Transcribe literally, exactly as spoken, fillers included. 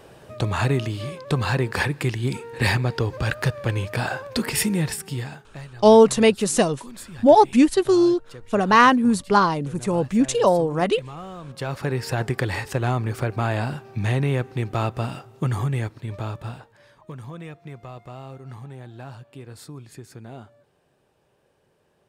तुम्हारे लिए, तुम्हारे घर के लिए रहमत और बरकत बनेगा। तो किसी ने अर्ज किया, all to make yourself more beautiful for a man who's blind with your beauty already? इमाम जाफर सादिक अलैहिस्सलाम ने फरमाया, मैंने अपने बाबा, उन्होंने अपने बाबा, उन्होंने अपने बाबा और उन्होंने अल्लाह के रसूल से सुना